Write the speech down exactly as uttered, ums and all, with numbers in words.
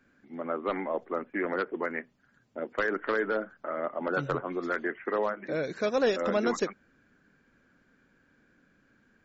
منظم او پلان سي عملیات باندې فایل کړی ده. عملیات الحمدلله ډیر ښه روان دي. ښاغلی قمندان صاحب